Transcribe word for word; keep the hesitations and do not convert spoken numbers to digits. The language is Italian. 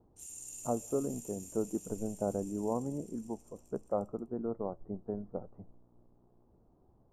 Ha il solo intento di presentare agli uomini il buffo spettacolo dei loro atti impensati.